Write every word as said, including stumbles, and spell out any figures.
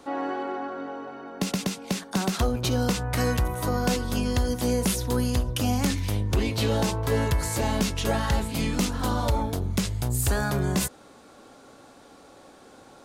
I'll hold your coat for you this weekend, read your books and drive you home. Summer's